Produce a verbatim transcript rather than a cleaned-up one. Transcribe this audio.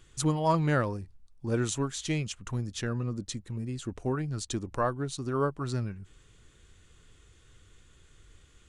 Things went along merrily. Letters were exchanged between the chairmen of the two committees, reporting as to the progress of their representative.